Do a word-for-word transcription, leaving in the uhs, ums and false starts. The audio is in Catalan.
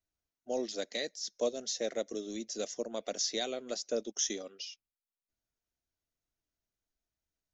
Molts d'aquests poden ser reproduïts de forma parcial en les traduccions.